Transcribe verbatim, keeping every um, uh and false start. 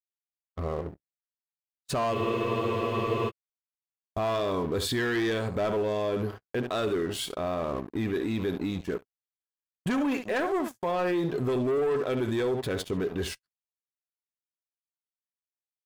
um, Sodom, um, Assyria, Babylon, and others, um, even even Egypt. Do we ever find the Lord under the Old Testament destroyed?